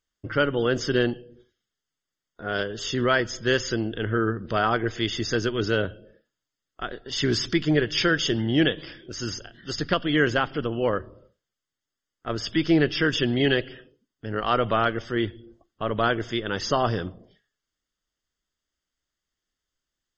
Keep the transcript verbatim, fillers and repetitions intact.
incredible incident. Uh, she writes this in, in her biography. She says it was a, uh, she was speaking at a church in Munich. This is just a couple years after the war. I was speaking in a church in Munich in her autobiography, autobiography, and I saw him.